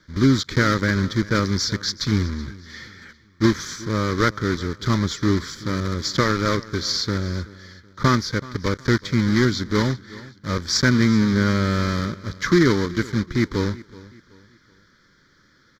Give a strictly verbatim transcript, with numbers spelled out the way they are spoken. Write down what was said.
Blues Caravan in two thousand sixteen. Roof uh, Records, or Thomas Roof, uh, started out this uh, concept about thirteen years ago of sending uh, a trio of different people